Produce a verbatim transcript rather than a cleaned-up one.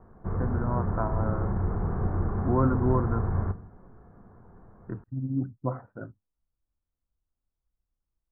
اللي هو بتاع وورلد وور ده. الفيلم تحفة.